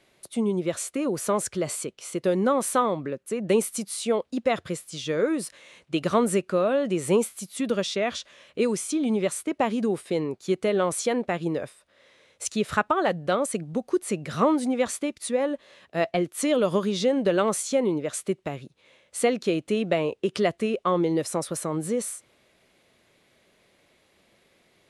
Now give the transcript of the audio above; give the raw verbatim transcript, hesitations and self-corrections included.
C'est une université au sens classique. C'est un ensemble d'institutions hyper prestigieuses, des grandes écoles, des instituts de recherche et aussi l'Université Paris-Dauphine, qui était l'ancienne Paris-Neuf. Ce qui est frappant là-dedans, c'est que beaucoup de ces grandes universités actuelles, euh, elles tirent leur origine de l'ancienne Université de Paris, celle qui a été ben, éclatée en mille neuf cent soixante-dix.